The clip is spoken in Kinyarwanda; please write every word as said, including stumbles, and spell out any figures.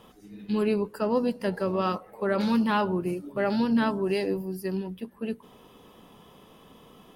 Muribuka abo bitaga ba Koramontabure, Koramontabure bivuze mu by'ukuri